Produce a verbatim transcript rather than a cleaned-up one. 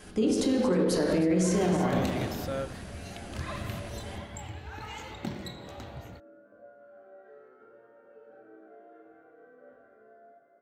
These two groups are very similar.